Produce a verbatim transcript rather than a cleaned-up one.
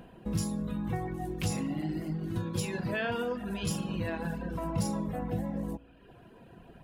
Can you help me out?